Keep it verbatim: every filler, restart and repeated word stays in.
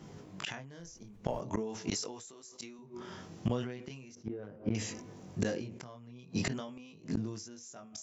China's import growth is also still moderating this year if the economy economy loses some